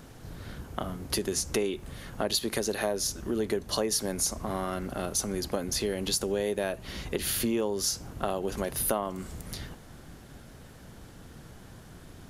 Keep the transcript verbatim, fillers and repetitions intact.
um, to this date, uh, just because it has really good placements on uh, some of these buttons here, and just the way that it feels uh, with my thumb.